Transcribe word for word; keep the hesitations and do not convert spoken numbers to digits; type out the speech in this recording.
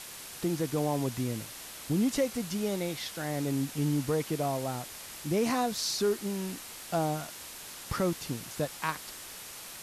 things that go on with D N A. When you take the D N A strand and, and you break it all out, they have certain uh, proteins that act